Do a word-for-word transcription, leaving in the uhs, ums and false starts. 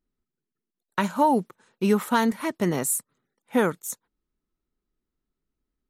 I hope you find happiness, Hertz.